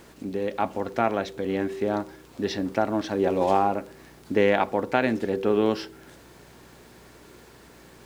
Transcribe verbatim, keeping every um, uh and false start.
de aportar la experiencia, de sentarnos a dialogar, de aportar entre todos